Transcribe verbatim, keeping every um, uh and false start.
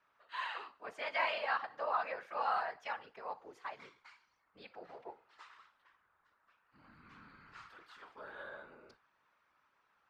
我现在也有很多网友说叫你给我补彩礼，你补不补？嗯，这结婚